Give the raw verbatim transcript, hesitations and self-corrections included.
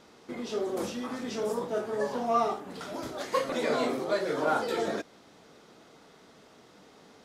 リショロ、シーリリショロって音は。